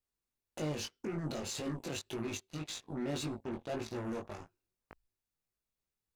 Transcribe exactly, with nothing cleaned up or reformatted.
És un dels centres turístics més importants d'Europa.